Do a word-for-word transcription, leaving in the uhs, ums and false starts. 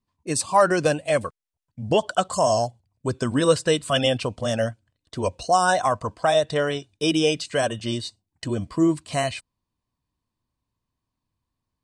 is harder than ever. Book a call with the Real Estate Financial Planner to apply our proprietary eighty-eight strategies to improve cash